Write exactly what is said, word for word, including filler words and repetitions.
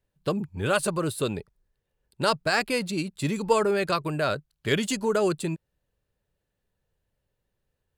మొత్తం నిరాశపరుస్తోంది. నా ప్యాకేజీ చిరిగిపోవడమే కాకుండా తెరిచి కూడా వచ్చింది!